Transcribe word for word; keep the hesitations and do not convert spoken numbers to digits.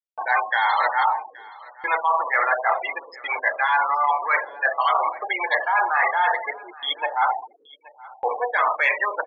ดังกล่าวนะครับซึ่งเราต้องเป็นเวลาจากนี้ก็จะวิ่งจากด้านนอกด้วยแต่ตอนผมก็วิ่งมาจากด้านในได้จากพื้นที่นี้นะครับผมก็จำเป็นที่จะ